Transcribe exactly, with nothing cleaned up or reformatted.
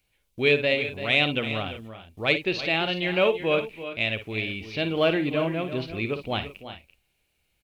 with a random run. Write this down in your notebook, and if we send a letter you don't know, just leave it blank.